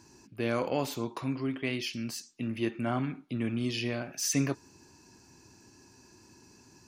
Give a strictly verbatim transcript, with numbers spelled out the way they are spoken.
There are also congregations in Vietnam, Indonesia, Singapore,